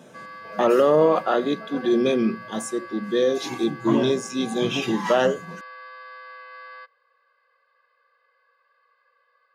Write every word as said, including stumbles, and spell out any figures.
Alors allez tout de même à cette auberge et prenez-y un cheval